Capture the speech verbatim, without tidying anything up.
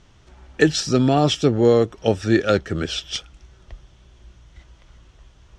It's the masterwork of the alchemists.